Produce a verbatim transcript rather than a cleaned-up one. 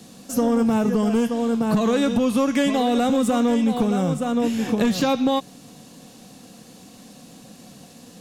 دستان مردانه کارهای بزرگ این عالم و زنان میکنن. امشب ما